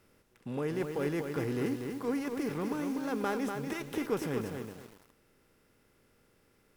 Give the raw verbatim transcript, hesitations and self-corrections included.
मैले पहिले कहिले कोही यति रमाइला मानिस देखेको छैन।